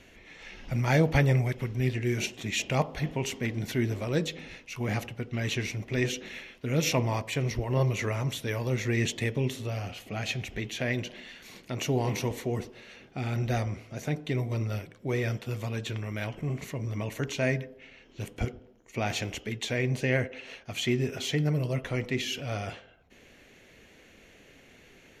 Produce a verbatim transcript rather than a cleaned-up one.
In my opinion, what we need to do is to stop people speeding through the village, so we have to put measures in place. There is some options. One of them is ramps, the others raised tables, the flashing speed signs, and so on and so forth. And um, I think, you know, when the way into the village in Ramelton from the Milford side, they've put flashing speed signs there. I've seen, I've seen them in other counties. Uh,